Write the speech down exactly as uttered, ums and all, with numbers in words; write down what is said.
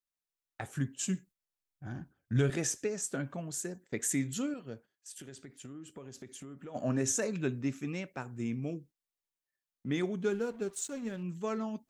elle fluctue. Hein? Le respect, c'est un concept. Fait que c'est dur si tu es respectueux, c'est pas respectueux. Puis là, on essaie de le définir par des mots. Mais au-delà de ça, il y a une volonté